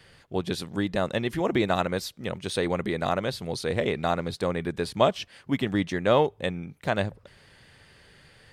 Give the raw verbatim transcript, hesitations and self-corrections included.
We'll just read down. And if you want to be anonymous, you know, just say you want to be anonymous, and we'll say, hey, Anonymous donated this much. We can read your note and kind of